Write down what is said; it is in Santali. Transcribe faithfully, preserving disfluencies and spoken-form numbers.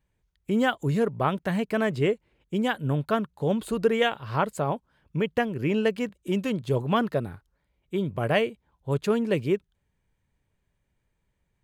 ᱤᱧᱟᱹᱜ ᱩᱭᱦᱟᱹᱨ ᱵᱟᱝ ᱛᱟᱦᱮᱸ ᱠᱟᱱᱟ ᱡᱮ ᱤᱧᱟᱹᱜ ᱱᱚᱝᱠᱟᱱ ᱠᱚᱢ ᱥᱩᱫ ᱨᱮᱭᱟᱜ ᱦᱟᱨ ᱥᱟᱶ ᱢᱤᱫᱴᱟᱝ ᱨᱤᱱ ᱞᱟᱹᱜᱤᱫ ᱤᱧ ᱫᱩᱧ ᱡᱳᱜᱢᱟᱱ ᱠᱟᱱᱟ ᱾ ᱤᱧ ᱵᱟᱰᱟᱭ ᱚᱪᱚᱧ ᱞᱟᱹᱜᱤᱫ